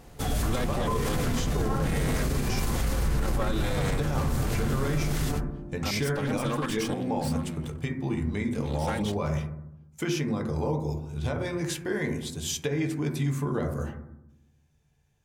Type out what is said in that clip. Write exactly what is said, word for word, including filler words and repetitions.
אולי כי אני אבל המספרים זה לא משהו שאני מושג. Fishing like a local is having an experience that stays with you forever.